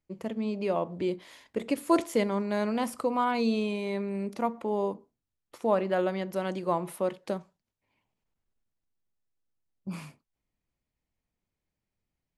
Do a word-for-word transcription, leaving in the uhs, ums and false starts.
In termini di hobby, perché forse non non esco mai, mhmm, troppo fuori dalla mia zona di comfort.